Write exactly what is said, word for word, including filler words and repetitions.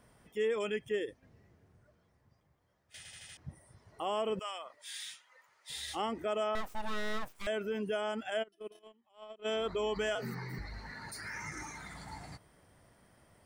iki on iki. Ağrı'da, Ankara, Erzincan, Erzurum, Ağrı, Doğu Beyazıt.